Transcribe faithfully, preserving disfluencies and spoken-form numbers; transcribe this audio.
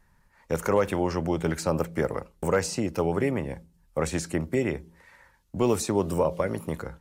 И открывать его уже будет Александр Первый. В России того времени, в Российской империи, было всего два памятника